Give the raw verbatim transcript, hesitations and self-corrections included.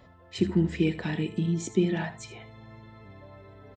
și cum fiecare inspirație